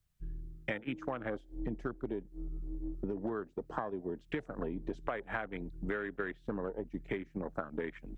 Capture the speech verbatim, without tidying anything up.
And each one has interpreted the words, the Pali words, differently, despite having very, very similar educational foundations.